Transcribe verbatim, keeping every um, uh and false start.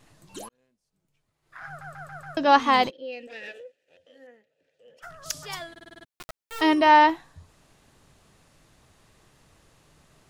We'll go ahead and and uh